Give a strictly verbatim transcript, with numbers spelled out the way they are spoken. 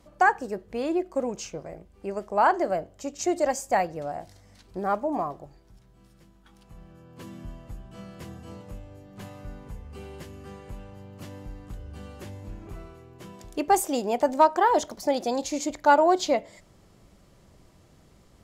Так ее перекручиваем и выкладываем, чуть-чуть растягивая, на бумагу. И последнее, это два краешка, посмотрите, они чуть-чуть короче.